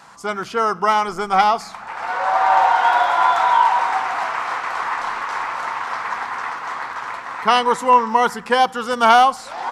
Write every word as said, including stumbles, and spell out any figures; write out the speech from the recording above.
Senator Sherrod Brown is in the House. Congresswoman Marcy Kaptur's in the House.